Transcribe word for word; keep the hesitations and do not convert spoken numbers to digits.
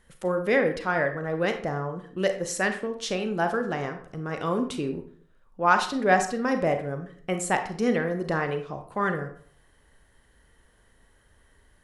For very tired when I went down, lit the central chain lever lamp and my own too, washed and dressed in my bedroom, and sat to dinner in the dining hall corner.